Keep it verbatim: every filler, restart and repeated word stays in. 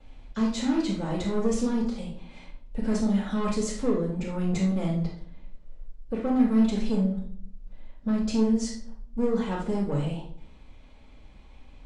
I try to write all this lightly, because my heart is full and drawing to an end. But when I write of him, my tears will have their way.